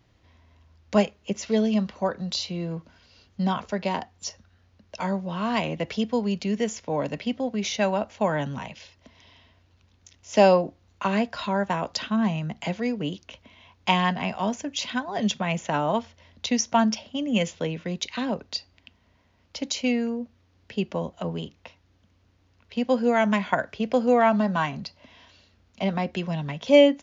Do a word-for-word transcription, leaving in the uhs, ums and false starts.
But it's really important to not forget our why, the people we do this for, the people we show up for in life. So I carve out time every week, and I also challenge myself to spontaneously reach out to two people a week. People who are on my heart, people who are on my mind. And it might be one of my kids,